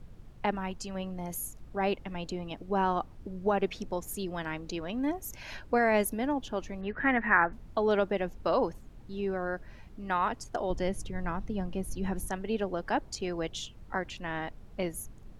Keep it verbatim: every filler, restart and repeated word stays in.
am I doing this right? Am I doing it well? What do people see when I'm doing this? Whereas middle children, you kind of have a little bit of both. You're not the oldest, you're not the youngest, you have somebody to look up to, which Archana is